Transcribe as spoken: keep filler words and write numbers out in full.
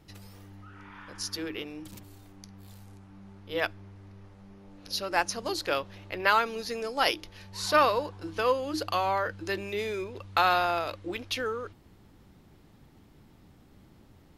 Let's do it in... Yep. So that's how those go. And now I'm losing the light. So those are the new uh, winter